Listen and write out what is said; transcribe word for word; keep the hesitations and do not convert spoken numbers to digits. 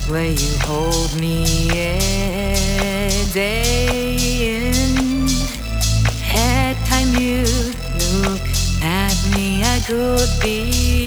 where you hold me yeah, day in. Had time you look at me, I could be